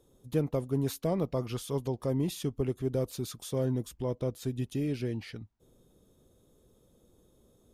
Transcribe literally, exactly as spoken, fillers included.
Президент Афганистана также создал комиссию по ликвидации сексуальной эксплуатации детей и женщин.